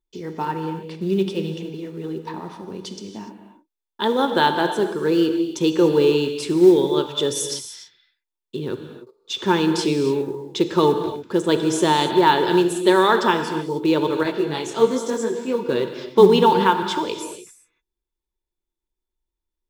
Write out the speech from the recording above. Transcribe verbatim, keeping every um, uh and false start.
to your body, and communicating can be a really powerful way to do that. I love that. That's a great takeaway tool of just, you know, trying to to cope, because like you said, yeah, I mean, there are times when we'll be able to recognize, oh, this doesn't feel good, but we don't have a choice.